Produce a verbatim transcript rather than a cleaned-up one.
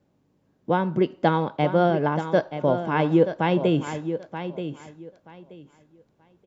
One breakdown ever lasted for five year five days.